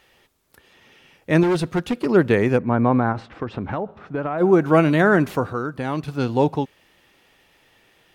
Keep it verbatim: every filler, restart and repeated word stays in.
And there was a particular day that my mom asked for some help, that I would run an errand for her down to the local